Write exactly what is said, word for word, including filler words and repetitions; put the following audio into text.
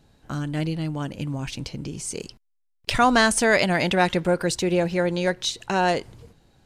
on ninety-nine point one in Washington, D C. Carol Massar in our Interactive Broker studio here in New York. Uh,